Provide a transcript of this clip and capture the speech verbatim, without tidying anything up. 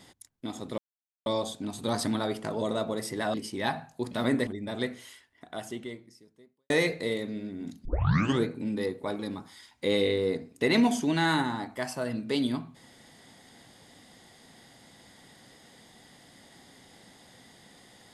Nosotros, nosotros hacemos la vista gorda por ese lado de felicidad, justamente es brindarle. Así que si usted puede, eh, de, de cuál tema. Eh, tenemos una casa de empeño.